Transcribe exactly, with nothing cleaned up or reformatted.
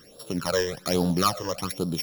în care ai umblat în această